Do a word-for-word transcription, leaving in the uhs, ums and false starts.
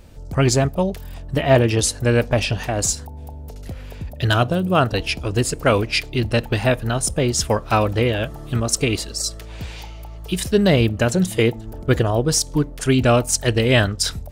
For example, the allergies that a patient has. Another advantage of this approach is that we have enough space for our data in most cases. If the name doesn't fit, we can always put three dots at the end